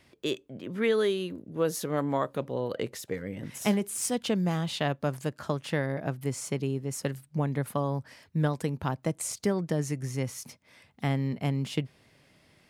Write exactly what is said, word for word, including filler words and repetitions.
It really was a remarkable experience. And it's such a mashup of the culture of this city, this sort of wonderful melting pot that still does exist and, and should